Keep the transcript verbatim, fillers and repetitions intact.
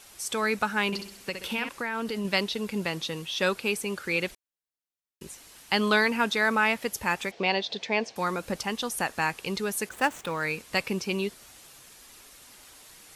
Story behind the Campground Invention Convention, showcasing creative and learn how Jeremiah Fitzpatrick managed to transform a potential setback into a success story that continues.